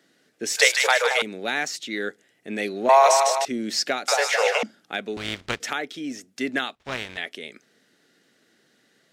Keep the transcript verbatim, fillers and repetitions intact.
the state title game last year, and they lost to Scott Central, I believe, but Ty Keys did not play in that game.